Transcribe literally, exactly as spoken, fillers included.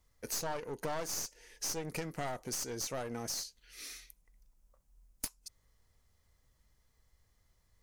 a title, guys. Sinking Purposes, very nice.